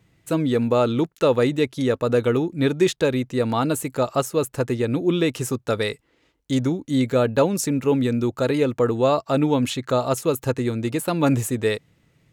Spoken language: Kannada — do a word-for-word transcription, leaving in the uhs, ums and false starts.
ಸಂ ಎಂಬ ಲುಪ್ತ ವೈದ್ಯಕೀಯ ಪದಗಳು ನಿರ್ದಿಷ್ಟ ರೀತಿಯ ಮಾನಸಿಕ ಅಸ್ವಸ್ಥತೆಯನ್ನು ಉಲ್ಲೇಖಿಸುತ್ತವೆ, ಇದು ಈಗ ಡೌನ್ ಸಿಂಡ್ರೋಮ್ ಎಂದು ಕರೆಯಲ್ಪಡುವ ಆನುವಂಶಿಕ ಅಸ್ವಸ್ಥತೆಯೊಂದಿಗೆ ಸಂಬಂಧಿಸಿದೆ.